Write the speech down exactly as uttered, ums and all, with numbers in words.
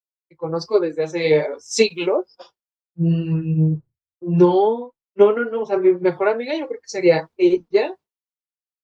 que conozco desde hace siglos, mm, no, no, no, no, o sea, mi mejor amiga yo creo que sería ella,